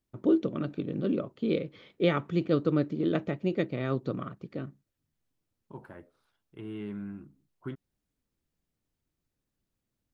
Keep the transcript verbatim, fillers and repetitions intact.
La poltrona chiudendo gli occhi e, e applichi automati- la tecnica che è automatica. Ok. Ehm,